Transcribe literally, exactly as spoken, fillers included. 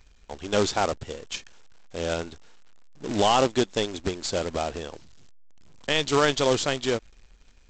He knows how to pitch. And a lot of good things being said about him. And Jerangelo Saint Just.